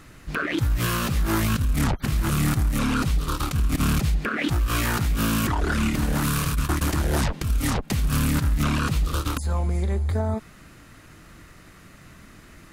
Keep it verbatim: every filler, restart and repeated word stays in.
Tell me to come.